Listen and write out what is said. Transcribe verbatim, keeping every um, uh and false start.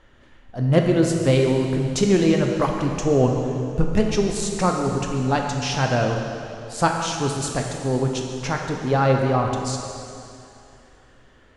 A nebulous veil, continually and abruptly torn, perpetual struggle between light and shadow, such was the spectacle which attracted the eye of the artist.